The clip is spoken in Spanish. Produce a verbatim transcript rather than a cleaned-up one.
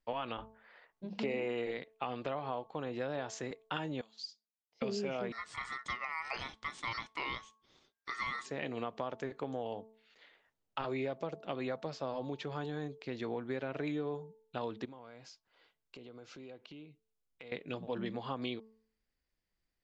Joana, Ujú. que han trabajado con ella de hace años. O Sí, sea, sí. y Los hace todos, los personas todas. Entonces, en una parte como había, par- había pasado muchos años en que yo volviera a Río, la última vez que yo me fui de aquí, eh, nos Ujú. volvimos amigos.